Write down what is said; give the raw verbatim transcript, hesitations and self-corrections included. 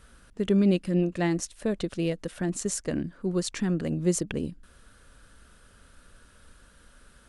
The Dominican glanced furtively at the Franciscan, who was trembling visibly.